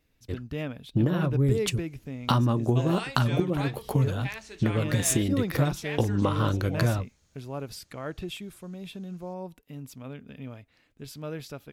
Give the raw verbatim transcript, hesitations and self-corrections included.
nahabwa ekyo amagoba ago barakukola ne bagasendeka omu mahanga gaabo. There's a lot of scar tissue formation involved and some other, anyway, there's some other stuff that